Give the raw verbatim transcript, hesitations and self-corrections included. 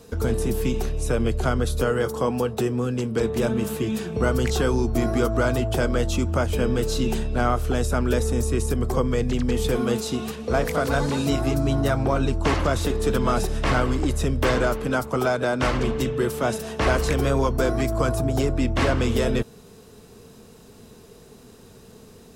Quantify, semi camera story, a common demon baby, I'm fee. Bramicha will be your brandy, Chamachi, Pashamechi. Now I fly some lessons, say semi comedy, Mishamechi. Life and I'm living me, Molly cook, shake to the mass. Now we eating better, pina colada, and I'm in deep breakfast. That's a man, what baby, continue, baby, I'm a yanni.